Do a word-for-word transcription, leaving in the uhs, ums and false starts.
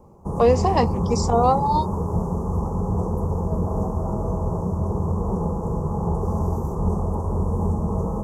Pois é, que só.